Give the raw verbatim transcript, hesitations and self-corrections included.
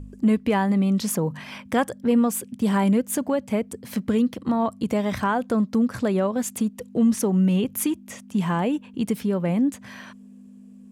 nicht bei allen Menschen so. Gerade wenn man es zu Hause nicht so gut hat, verbringt man in dieser kalten und dunklen Jahreszeit umso mehr Zeit zu Hause in den vier Wänden.